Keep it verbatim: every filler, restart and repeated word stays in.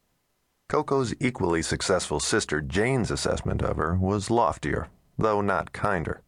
Coco's equally successful sister Jane's assessment of her was loftier, though not kinder.